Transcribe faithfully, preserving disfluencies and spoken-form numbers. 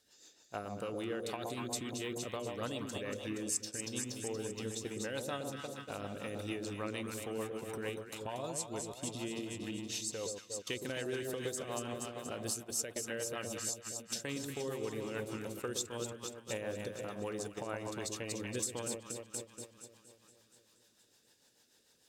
Um, but we are talking to Jake about running today. He is training for the New York City Marathon, um, and he is running for a great cause with P G A Reach. So Jake and I really focus on, uh, this is the second marathon he's trained for, what he learned from the first one, and um, what he's applying to his training in this one.